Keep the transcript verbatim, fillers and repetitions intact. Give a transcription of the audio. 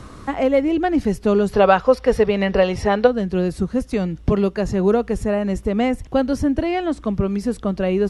El edil manifestó los trabajos que se vienen realizando dentro de su gestión, por lo que aseguró que será en este mes cuando se entreguen los compromisos contraídos